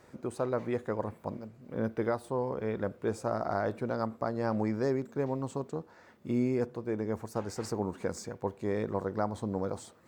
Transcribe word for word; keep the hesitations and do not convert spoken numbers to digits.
de usar las vías que corresponden. En este caso, eh, la empresa ha hecho una campaña muy débil, creemos nosotros, y esto tiene que fortalecerse con urgencia, porque los reclamos son numerosos.